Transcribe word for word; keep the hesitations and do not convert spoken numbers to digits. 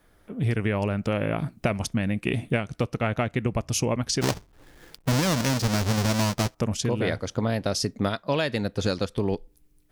hirviöolentoja ja tämmöistä meininkiä. Ja totta kai kaikki dupattu suomeksi silloin. No ne on ensimmäisenä, mitä mä oon kattonut silleen. Kovia, koska mä en taas sit, mä oletin, että sieltä olisi tullut